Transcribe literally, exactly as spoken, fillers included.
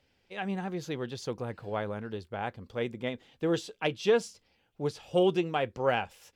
I mean, obviously, we're just so glad Kawhi Leonard is back and played the game. There was, I just was holding my breath